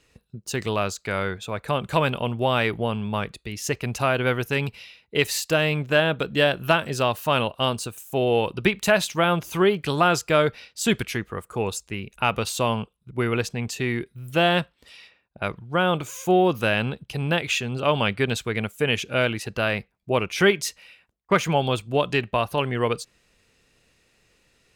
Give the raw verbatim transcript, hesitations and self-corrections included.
to Glasgow, so I can't comment on why one might be sick and tired of everything if staying there. But yeah, that is our final answer for the beep test, round three, Glasgow. Super Trooper, of course, the ABBA song we were listening to there. Uh, round four then, Connections. Oh my goodness, we're going to finish early today. What a treat. Question one was, what did Bartholomew Roberts